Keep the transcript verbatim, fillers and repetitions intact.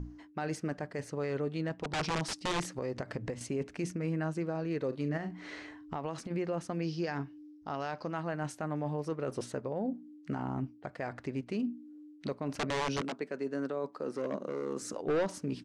Mali sme také svoje rodinné pobožnosti, svoje také besiedky sme ich nazývali, rodinné. A vlastne viedla som ich ja. Ale ako náhle nás Stano mohol zobrať so sebou na také aktivity, dokonca bol, že napríklad jeden rok z, z osem